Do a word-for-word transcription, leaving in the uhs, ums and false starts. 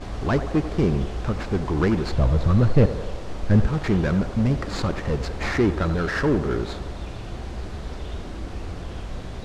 Like the king, touch the greatest of us on the hip, and touching them, make such heads shake on their shoulders.